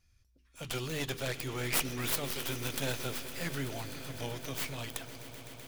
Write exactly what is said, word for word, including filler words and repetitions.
A delayed evacuation resulted in the death of everyone aboard the flight.